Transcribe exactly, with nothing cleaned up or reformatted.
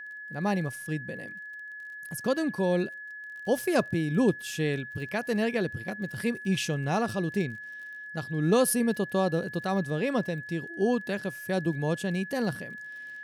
למה אני מפריד ביניהם? אז קודם כל, אופי הפעילות של פריקת אנרגיה לפריקת מתחים היא שונה לחלוטין. אנחנו לא עושים את, אותו, את אותם הדברים, אתם תראו תכף לפי הדוגמאות שאני אתן לכם.